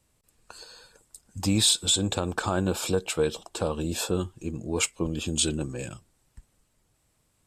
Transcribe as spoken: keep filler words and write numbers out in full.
Dies sind dann keine Flatrate-Tarife im ursprünglichen Sinne mehr.